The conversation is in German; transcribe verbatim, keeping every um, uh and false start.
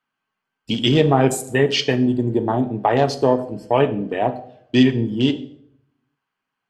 Die ehemals selbstständigen Gemeinden Beiersdorf und Freudenberg bilden je